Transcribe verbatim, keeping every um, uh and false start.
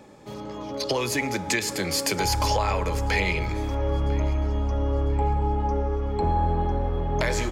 closing the distance to this cloud of pain.